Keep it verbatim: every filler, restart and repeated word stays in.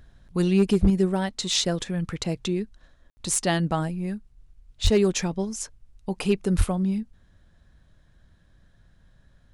Will you give me the right to shelter and protect you, to stand by you, share your troubles, or keep them from you?